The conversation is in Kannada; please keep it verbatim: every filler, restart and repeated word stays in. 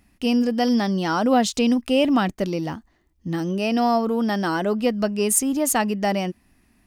ಕೇಂದ್ರದಲ್ ನನ್ ಯಾರೂ ಅಷ್ಟೇನು ಕೇರ್ ಮಾಡ್ತಿರ್ಲಿಲ್ಲ. ನಂಗೇನೋ ಅವ್ರು ನನ್ ಆರೋಗ್ಯದ್ ಬಗ್ಗೆ ಸೀರಿಯಸ್ ಆಗಿದ್ದಾರೆ ಅಂತ